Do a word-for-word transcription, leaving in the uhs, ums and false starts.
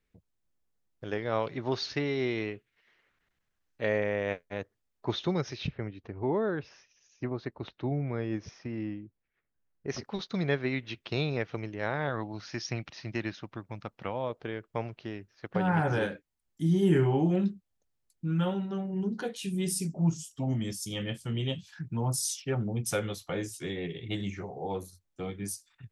É legal. E você é, é, costuma assistir filme de terror? Se você costuma, esse esse costume, né, veio de quem? É familiar? Ou você sempre se interessou por conta própria? Como que você pode me dizer? Cara, eu não, não, nunca tive esse costume, assim. A minha família não assistia muito, sabe? Meus pais é, religiosos, então eles